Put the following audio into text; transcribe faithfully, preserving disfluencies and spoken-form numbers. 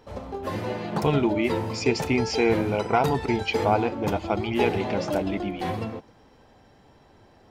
Con lui si estinse il ramo principale della famiglia dei Castelli di Vibo.